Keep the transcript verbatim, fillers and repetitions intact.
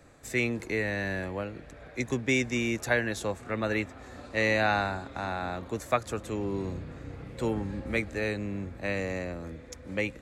think, uh, well, it could be the tiredness of Real Madrid uh, a good factor to to make them uh, make